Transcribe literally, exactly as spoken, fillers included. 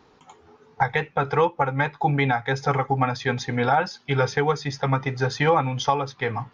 Aquest patró permet combinar aquestes recomanacions similars i la seua sistematització en un sol esquema.